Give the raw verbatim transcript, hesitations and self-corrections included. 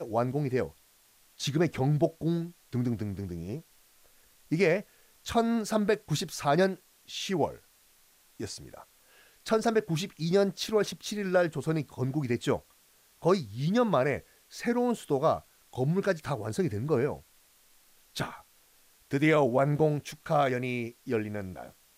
완공이 돼요. 지금의 경복궁 등등등등등이. 이게 천삼백구십사 년 시월이었습니다. 천삼백구십이 년 칠월 십칠일 날 조선이 건국이 됐죠. 거의 이 년 만에 새로운 수도가 건물까지 다 완성이 된 거예요. 자, 드디어 완공 축하연이 열리는 날.